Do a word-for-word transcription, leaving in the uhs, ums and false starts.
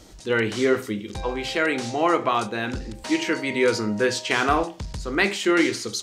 that are here for you. I'll be sharing more about them in future videos on this channel, so make sure you subscribe.